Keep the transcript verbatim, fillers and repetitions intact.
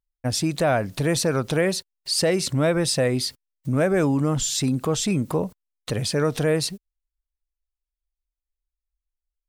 Una cita al tres cero tres, seis nueve seis, nueve uno cinco cinco, tres cero tres,